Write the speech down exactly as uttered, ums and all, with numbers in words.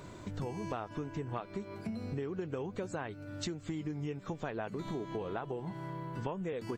Thố và Phương Thiên Họa Kích. Nếu đơn đấu kéo dài, Trương Phi đương nhiên không phải là đối thủ của Lã Bố. Võ nghệ của